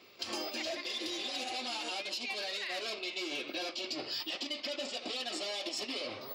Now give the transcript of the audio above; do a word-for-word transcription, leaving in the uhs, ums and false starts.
Kama ameshikwa na roho nini ndio kitu, lakini kabla sijapeana zawadi, si ndio?